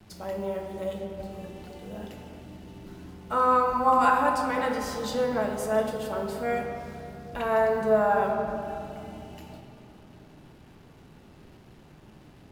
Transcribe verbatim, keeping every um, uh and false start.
It's finally every day to do that. Um, well, I had to make a decision. I decided to transfer, and uh,